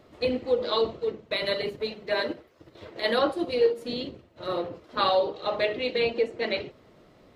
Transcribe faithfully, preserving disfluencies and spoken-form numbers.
input output panel is being done, and also we will see uh, how a battery bank is connected.